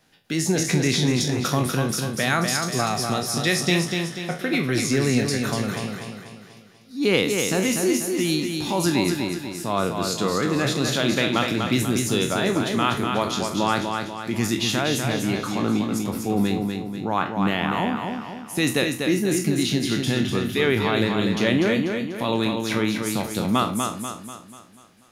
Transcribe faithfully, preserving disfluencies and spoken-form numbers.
Business conditions and confidence bounced last month, suggesting a pretty resilient economy. Yes, so this is the positive side of the story. The National Australia Bank Monthly Business Survey, which market watchers like because it shows how the economy is performing right now, says that business conditions returned to a very high level in January, following three softer months.